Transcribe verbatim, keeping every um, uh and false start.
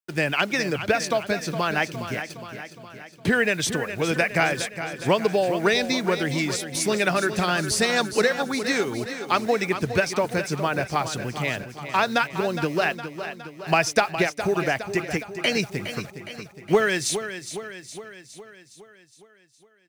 then I'm getting the best offensive mind I can get. Period, end of story. Whether that guy's run the ball Randy, whether he's slinging one hundred times Sam, whatever we do, I'm going to get the best offensive mind I possibly can. I'm not going to let my stopgap quarterback dictate anything for me. Whereas